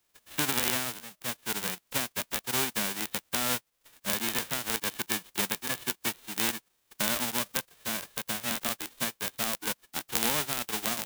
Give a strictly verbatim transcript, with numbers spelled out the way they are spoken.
surveillance vingt-quatre sur vingt-quatre, la patrouille dans les secteurs euh, des essences avec la Sûreté du Québec, la Sûreté civile. Euh, on va mettre cette année encore des sacs de sable à trois endroits.